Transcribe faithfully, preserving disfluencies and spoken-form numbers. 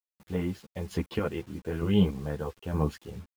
place and secured it with a ring made of camel skin.